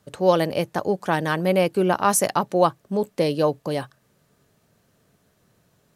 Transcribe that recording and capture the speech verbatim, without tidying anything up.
huolen, että Ukrainaan menee kyllä aseapua, muttei joukkoja.